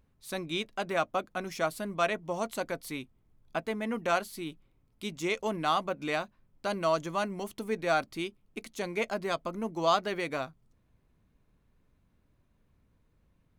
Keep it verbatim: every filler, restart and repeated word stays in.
ਸੰਗੀਤ ਅਧਿਆਪਕ ਅਨੁਸ਼ਾਸਨ ਬਾਰੇ ਬਹੁਤ ਸਖ਼ਤ ਸੀ, ਅਤੇ ਮੈਨੂੰ ਡਰ ਸੀ ਕਿ ਜੇ ਉਹ ਨਾ ਬਦਲਿਆ ਤਾਂ ਨੌਜਵਾਨ ਮੁਫ਼ਤ ਵਿਦਿਆਰਥੀ ਇੱਕ ਚੰਗੇ ਅਧਿਆਪਕ ਨੂੰ ਗੁਆ ਦੇਵੇਗਾ।